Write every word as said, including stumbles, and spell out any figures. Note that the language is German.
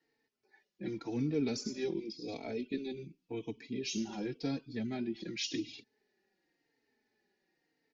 Im Grunde lassen wir unsere eigenen europäischen Halter jämmerlich im Stich.